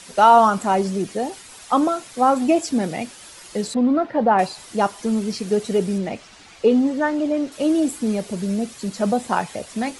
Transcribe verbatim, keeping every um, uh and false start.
daha avantajlıydı. Ama vazgeçmemek, sonuna kadar yaptığınız işi götürebilmek, elinizden gelenin en iyisini yapabilmek için çaba sarf etmek